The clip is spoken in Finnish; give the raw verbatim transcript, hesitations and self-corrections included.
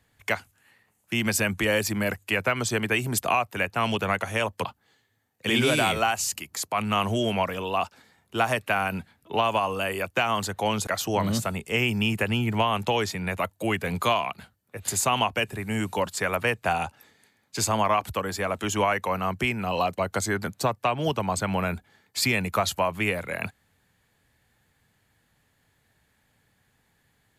ehkä viimeisempiä esimerkkejä. Tämmöisiä, mitä ihmiset ajattelee, että nämä on muuten aika helppo. Eli niin. lyödään läskiksi, pannaan huumorilla, lähetään lavalle ja tämä on se konsertti Suomessa, mm-hmm. niin ei niitä niin vaan toisinneta kuitenkaan. Että se sama Petri Nykort siellä vetää, se sama Raptori siellä pysyy aikoinaan pinnalla, että vaikka siitä saattaa muutama semmoinen sieni kasvaa viereen.